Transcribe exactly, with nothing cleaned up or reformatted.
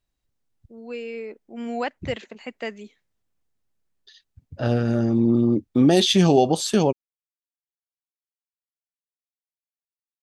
و... وموتر في الحتة دي. أم، ماشي. هو بصي، هو